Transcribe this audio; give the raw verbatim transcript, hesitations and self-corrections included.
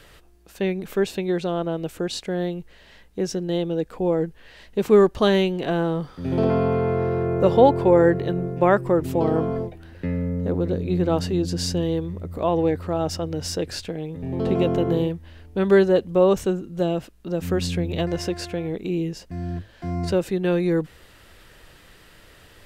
fing first fingers on on the first string is the name of the chord. If we were playing uh, the whole chord in bar chord form, it would you could also use the same all the way across on the sixth string to get the name. Remember that both of the the first string and the sixth string are E's. So if you know your